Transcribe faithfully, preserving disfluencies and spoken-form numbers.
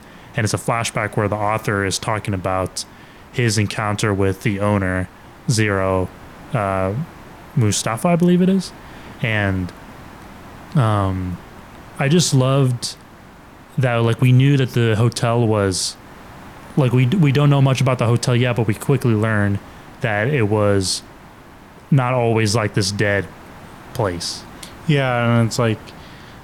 And it's a flashback where the author is talking about his encounter with the owner, Zero uh, Mustafa, I believe it is. And um, I just loved that, like, we knew that the hotel was, like, we we don't know much about the hotel yet, but we quickly learned that it was not always like this dead place. Yeah, and it's like